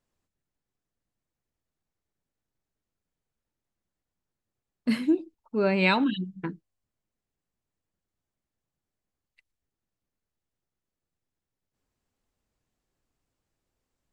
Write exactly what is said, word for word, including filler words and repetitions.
Vừa héo mà.